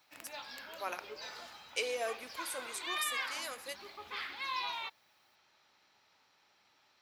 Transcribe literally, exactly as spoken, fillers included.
Voilà. Et euh, du coup, son discours, c'était en fait